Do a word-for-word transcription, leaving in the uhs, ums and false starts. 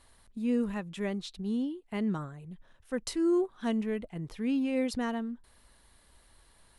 You have drenched me and mine for two hundred and three years, madam.